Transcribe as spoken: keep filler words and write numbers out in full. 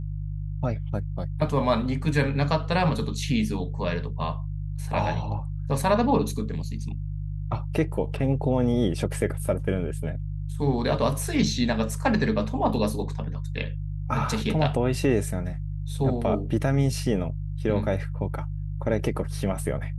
はい、はい、はい。あとはまあ肉じゃなかったら、まあちょっとチーズを加えるとか、サラダに。あそうサラダボウル作ってます、いつも。あ、あ、結構健康にいい食生活されてるんですね。そう。で、あと暑いし、なんか疲れてるからトマトがすごく食べたくて。めっちゃああ、トマト冷えた。美味しいですよね。やっぱそう。ビタミン C の疲労回うん。復効果。これ結構効きますよね。